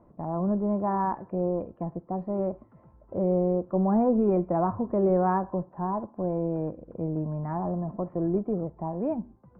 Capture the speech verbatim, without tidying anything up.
Cada uno tiene que, que, que aceptarse eh, como es, y el trabajo que le va a costar pues eliminar a lo mejor celulitis o estar bien.